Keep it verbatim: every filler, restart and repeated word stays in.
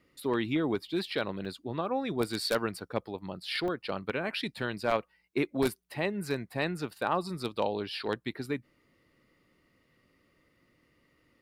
story here with this gentleman is, well, not only was his severance a couple of months short, John, but it actually turns out it was tens and tens of thousands of dollars short because they